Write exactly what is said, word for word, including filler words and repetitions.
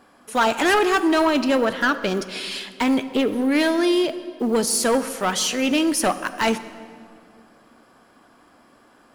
fly, and I would have no idea what happened, and it really was so frustrating. So I